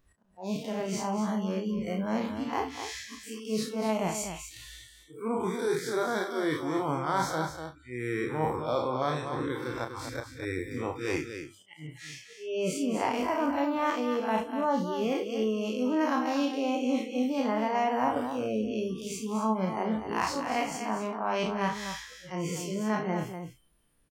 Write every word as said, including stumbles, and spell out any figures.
Este realizamos a nivel interno del hospital, así que súper agradecidas. Un poquito de historia, esto de Juguemos Masa, que hemos dado dos años por de estas cositas de Timo Play. Eh, sí, mira, esta campaña eh, partió ayer, eh, es una campaña que es, es bien larga, la verdad, porque eh, quisimos aumentar los plazos para que también pueda haber una organización, una planificación